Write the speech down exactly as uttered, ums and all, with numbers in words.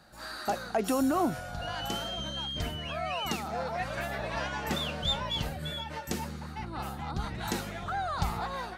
I, I don't know.